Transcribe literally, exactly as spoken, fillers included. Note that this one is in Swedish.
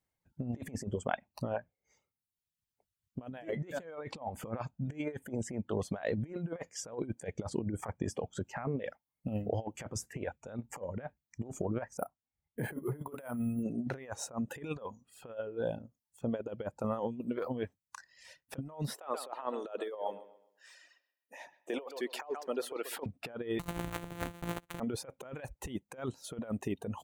Mm. Det finns inte hos mig. Nej. Man är, det, det kan jag göra reklam för, att det finns inte hos mig. Vill du växa och utvecklas och du faktiskt också kan det mm. och har kapaciteten för det, då får du växa. Hur, hur går den resan till då för, för medarbetarna? Om, om vi, för någonstans så handlar det ju om, det låter ju kallt men det är så det funkar. Det är, kan du sätta rätt titel så är den titeln